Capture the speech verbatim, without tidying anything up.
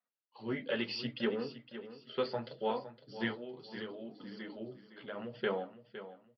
Rue Alexis Piron, soixante-trois, zéro zéro zéro Clermont-Ferrand